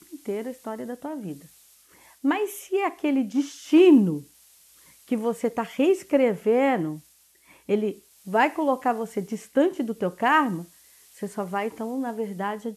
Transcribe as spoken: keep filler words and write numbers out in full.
inteira a história da tua vida. Mas se é aquele destino que você está reescrevendo, ele vai colocar você distante do teu karma, você só vai, então, na verdade,